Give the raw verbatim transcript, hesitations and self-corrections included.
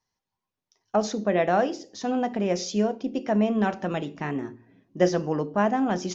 Els superherois són una creació típicament nord-americana, desenvolupada en les històries